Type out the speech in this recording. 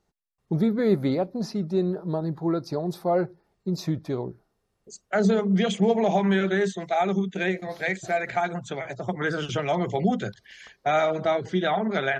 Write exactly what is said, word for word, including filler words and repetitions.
Und wie bewerten Sie den Manipulationsfall in Südtirol? Also wir Schwurbler haben ja das und Aluhutträger und Rechtsradikale und so weiter, haben wir das schon lange vermutet. Und auch viele andere